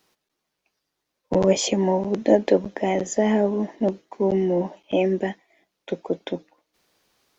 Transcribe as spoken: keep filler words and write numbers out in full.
uboshye mu budodo bwa zahabu n'ubw'umuhemba tukutuku